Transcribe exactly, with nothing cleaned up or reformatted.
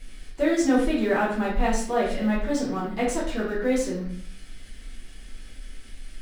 There is no figure out of my past life in my present one except Herbert Grayson.